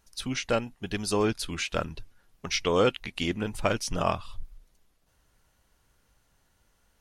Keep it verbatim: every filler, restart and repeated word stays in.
Ist-Zustand mit dem Soll-Zustand und steuert gegebenenfalls nach.